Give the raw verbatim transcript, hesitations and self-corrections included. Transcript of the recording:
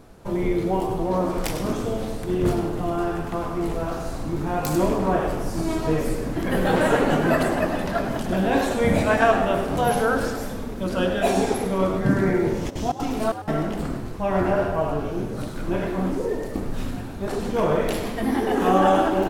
We want more rehearsals, being on time, talking less. You have no rights, basically. The next week, I have the pleasure, because I did a week ago, of hearing twenty-nine clarinet auditions. Next one, it's a joy. Uh,